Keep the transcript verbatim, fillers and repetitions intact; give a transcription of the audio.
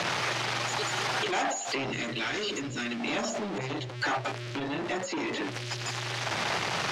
Platz, den er gleich in seinem ersten Weltcup-Rennen erzielte.